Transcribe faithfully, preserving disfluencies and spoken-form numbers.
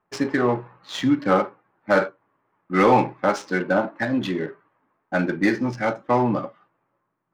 city of Ceuta had grown faster than Tangier, and the business had fallen off.